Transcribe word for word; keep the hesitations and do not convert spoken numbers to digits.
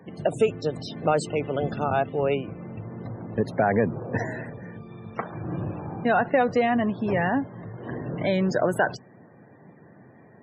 It affected most people in Kaiapoi. It's buggered. Yeah, I fell down in here and I was up